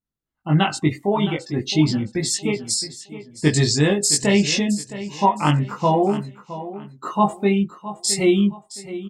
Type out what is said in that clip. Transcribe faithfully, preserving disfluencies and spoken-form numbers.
And that's before and you that's get to the cheese and biscuits, biscuits, the dessert station, hot and cold, coffee, tea,